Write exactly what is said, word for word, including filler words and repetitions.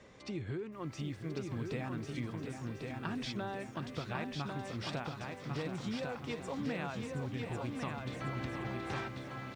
Die Höhen und Tiefen des modernen Führens. Anschnallen und bereit machen zum Start. Denn hier geht's um mehr als nur den Horizont.